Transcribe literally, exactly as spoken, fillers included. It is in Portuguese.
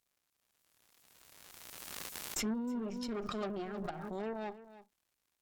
Sim, estilo colonial barroco.